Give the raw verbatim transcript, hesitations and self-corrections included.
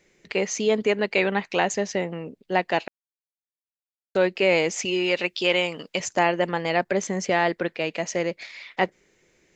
Que sí entiendo que hay unas clases en la carrera que sí requieren estar de manera presencial porque hay que hacer actividades